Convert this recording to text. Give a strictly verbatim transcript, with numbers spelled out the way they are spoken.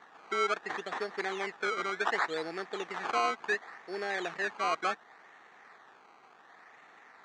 tuvo participación finalmente en el deceso. De momento lo que se sabe es que una de las rejas